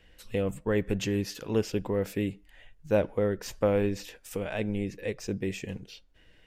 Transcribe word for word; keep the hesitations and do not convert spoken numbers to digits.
of reproduced lithography that were exposed for Agnew's exhibitions.